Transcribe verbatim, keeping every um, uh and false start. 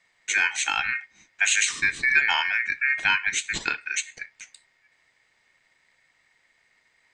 Klar sagen, dass es für viele Namen gegen Tagesgestaltung gibt.